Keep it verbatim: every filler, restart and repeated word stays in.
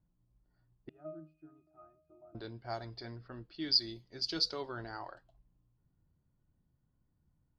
The average journey time to London Paddington from Pewsey is just over an hour.